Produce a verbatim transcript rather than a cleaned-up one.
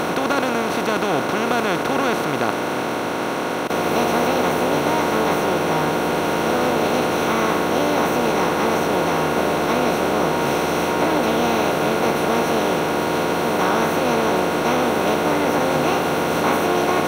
또 다른 응시자도 불만을 토로했습니다. 네, 선생님 왔습니까? 안 왔습니까? 그러면 되게 다, 네, 왔습니다. 안 왔습니다. 알려주고, 그럼 되게 일단 두 번씩 나왔으면은 그냥 몇 번을 썼는데, 왔습니다.